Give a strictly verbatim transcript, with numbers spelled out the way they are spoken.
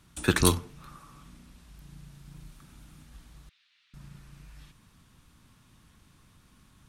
hospital